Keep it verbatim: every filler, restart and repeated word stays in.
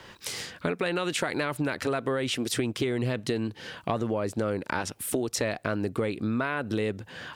I'm going to play another track now from that collaboration between Kieran Hebden, otherwise known as Forte, and the great Madlib.